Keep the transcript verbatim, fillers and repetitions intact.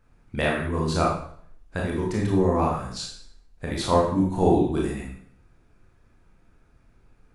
Mary rose up, and he looked into her eyes, and his heart grew cold within him.